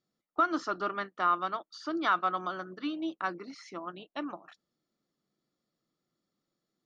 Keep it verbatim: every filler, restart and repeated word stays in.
Quando s'addormentavano, sognavano malandrini, aggressioni e morti.